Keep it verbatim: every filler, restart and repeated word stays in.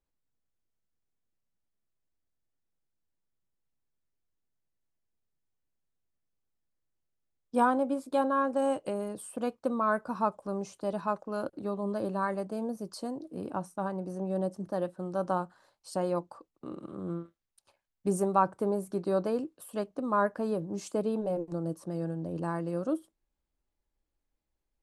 Yani, biz genelde, eee, sürekli marka haklı, müşteri haklı yolunda ilerlediğimiz için, iii, aslında, hani, bizim yönetim tarafında da şey yok, ımm, bizim vaktimiz gidiyor değil, sürekli markayı, müşteriyi memnun etme yönünde ilerliyoruz.